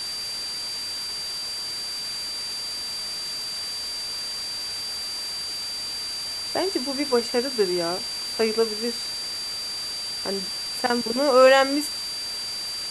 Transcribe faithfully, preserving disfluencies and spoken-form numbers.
Bence bu bir başarıdır ya. Sayılabilir. Hani sen bunu öğrenmişsin.